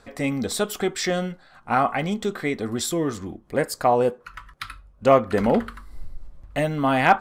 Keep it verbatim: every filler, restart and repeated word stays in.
The subscription, uh, I need to create a resource group. Let's call it dog demo. And my app